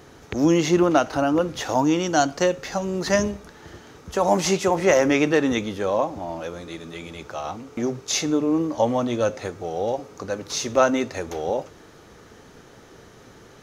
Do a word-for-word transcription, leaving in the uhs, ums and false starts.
운시로 나타난 건 정인이 나한테 평생 조금씩 조금씩 애매게 되는 얘기죠. 어, 애매게 되는 얘기니까. 육친으로는 어머니가 되고, 그 다음에 집안이 되고,